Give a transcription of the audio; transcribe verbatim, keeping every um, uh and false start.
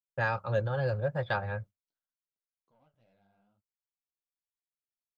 Sao ông định nói là gần đất hay trời hả? Có thể là